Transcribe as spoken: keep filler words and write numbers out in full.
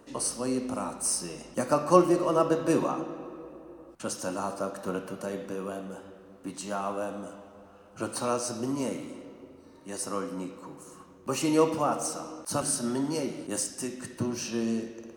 o swojej pracy, jakakolwiek ona by była. Przez te lata, które tutaj byłem, widziałem, że coraz mniej jest rolników, bo się nie opłaca. Coraz mniej jest tych, którzy